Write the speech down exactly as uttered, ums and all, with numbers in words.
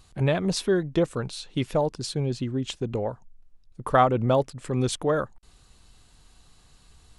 An atmospheric difference he felt as soon as he reached the door. The crowd had melted from the square.